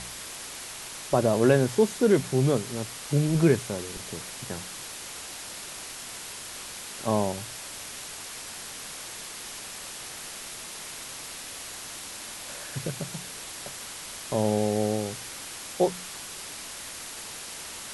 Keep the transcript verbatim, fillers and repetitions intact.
맞아. 원래는 소스를 부으면 그냥 동그랬어야 돼, 이렇게. 그냥. 어, 어, 어,